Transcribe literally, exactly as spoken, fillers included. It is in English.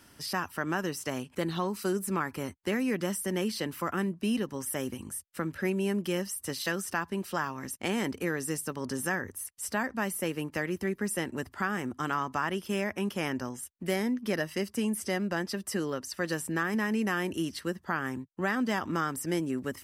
Shop for Mother's Day, then Whole Foods Market. They're your destination for unbeatable savings. From premium gifts to show-stopping flowers and irresistible desserts. Start by saving thirty-three percent with Prime on all body care and candles. Then get a fifteen-stem bunch of tulips for just nine ninety-nine each with Prime. Round out Mom's menu with